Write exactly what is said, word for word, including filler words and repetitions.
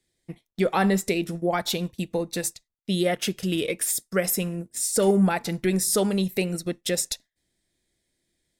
you're on a stage watching people just theatrically expressing so much and doing so many things with just